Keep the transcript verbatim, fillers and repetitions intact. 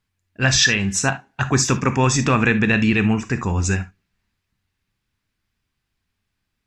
La scienza a questo proposito avrebbe da dire molte cose.